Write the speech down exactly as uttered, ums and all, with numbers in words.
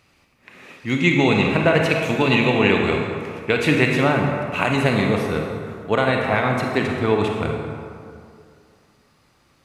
육이구오님, 한 달에 책 두 권 읽어보려고요. 며칠 됐지만 반 이상 읽었어요. 올 한해 다양한 책들 접해보고 싶어요.